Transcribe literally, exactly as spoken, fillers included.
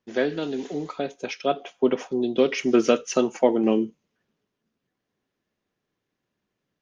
In Wäldern im Umkreis der Stadt wurde von den deutschen Besatzern vorgenommen.